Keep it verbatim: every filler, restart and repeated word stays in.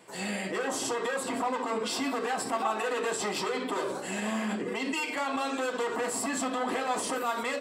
Eu sou Deus que falo contigo desta maneira e desse jeito. Me diga, mano, eu preciso de um relacionamento